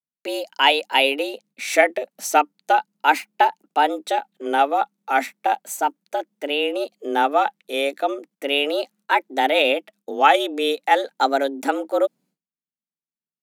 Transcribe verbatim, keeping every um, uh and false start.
P I I D षट् सप्त अष्ट पञ्च नव अष्ट सप्त त्रीणि नव एकं त्रीणि at the rate Y B L अवरुद्धं कुरु।